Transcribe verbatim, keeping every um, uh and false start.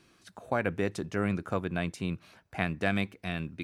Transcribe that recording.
quite a bit during the COVID nineteen pandemic, and